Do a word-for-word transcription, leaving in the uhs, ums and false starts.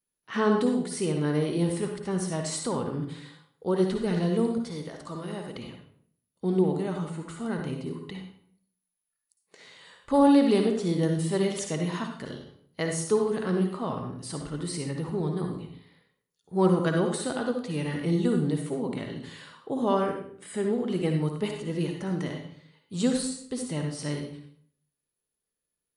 Han dog senare i en fruktansvärd storm och det tog alla lång tid att komma över det. Och några har fortfarande inte gjort det. Polly blev med tiden förälskad i Huckle, en stor amerikan som producerade honung. Hon råkade också adoptera en lunnefågel och har förmodligen mot bättre vetande just bestämt sig